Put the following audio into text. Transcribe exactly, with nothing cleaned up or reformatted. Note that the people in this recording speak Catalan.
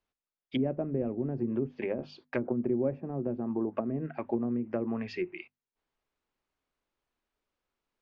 Hi ha també algunes indústries que contribueixen al desenvolupament econòmic del municipi.